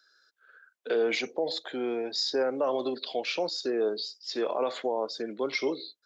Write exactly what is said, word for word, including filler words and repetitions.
Euh, je pense que c'est un arme à double tranchant. C'est, c'est à la fois, c'est une bonne chose